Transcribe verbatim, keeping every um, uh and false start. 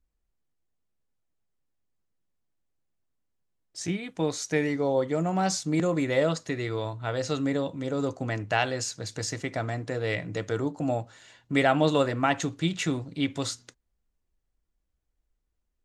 Sí, pues te digo, yo nomás miro videos, te digo, a veces miro, miro documentales específicamente de, de Perú, como miramos lo de Machu Picchu, y pues